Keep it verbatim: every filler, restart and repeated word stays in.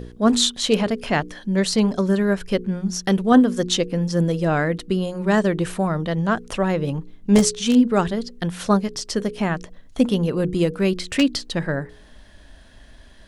Once she had a cat nursing a litter of kittens, and one of the chickens in the yard being rather deformed and not thriving, Miss G brought it and flung it to the cat, thinking it would be a great treat to her.